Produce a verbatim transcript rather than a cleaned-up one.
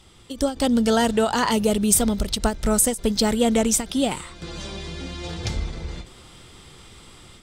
itu akan menggelar doa agar bisa mempercepat proses pencarian dari Zakia.